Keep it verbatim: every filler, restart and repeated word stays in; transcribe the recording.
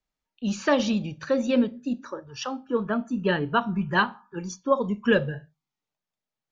Il s'agit du treizième titre de champion d'Antigua-et-Barbuda de l'histoire du club.